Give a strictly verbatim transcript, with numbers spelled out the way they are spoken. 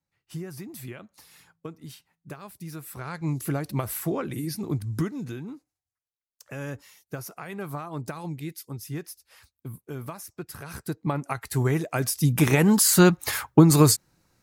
Hier sind wir und ich darf diese Fragen vielleicht mal vorlesen und bündeln. Das eine war, und darum geht es uns jetzt, was betrachtet man aktuell als die Grenze unseres